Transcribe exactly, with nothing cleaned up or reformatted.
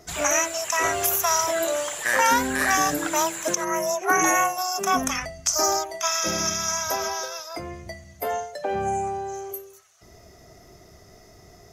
Mommy don't say quick, quick, quick, we only wanna lead a ducky bed.